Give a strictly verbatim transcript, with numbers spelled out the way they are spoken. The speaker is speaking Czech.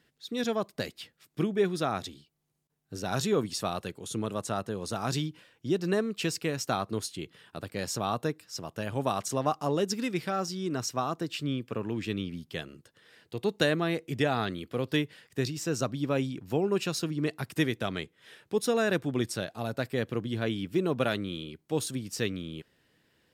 Směřovat teď, v průběhu září. Zářijový svátek dvacátého osmého září je dnem české státnosti a také svátek svatého Václava a leckdy vychází na sváteční prodloužený víkend. Toto téma je ideální pro ty, kteří se zabývají volnočasovými aktivitami. Po celé republice ale také probíhají vinobraní, posvícení,